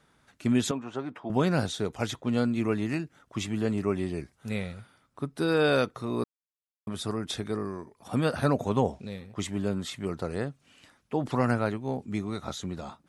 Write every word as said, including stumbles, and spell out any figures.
김일성 주석이 두 번이나 했어요. 팔십구 년 일월 일일, 구십일 년 일월 일일. 네. 그때 그 서를 체결을 하면 해놓고도 네. 구십일 년 십이월 달에 또 불안해가지고 미국에 갔습니다.